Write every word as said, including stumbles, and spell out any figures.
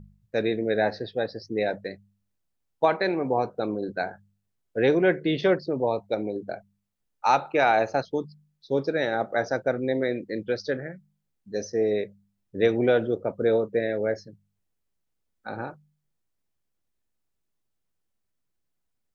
शरीर में रैशेस वैशेस ले आते हैं। कॉटन में बहुत कम मिलता है, रेगुलर टी शर्ट्स में बहुत कम मिलता है। आप क्या ऐसा सोच सोच रहे हैं, आप ऐसा करने में इंटरेस्टेड हैं, जैसे रेगुलर जो कपड़े होते हैं वैसे? हाँ हाँ।